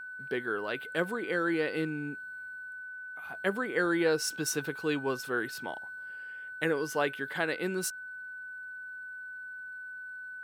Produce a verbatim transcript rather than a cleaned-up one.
bigger. Like, every area in... Uh, every area specifically was very small. And it was like, you're kind of in this...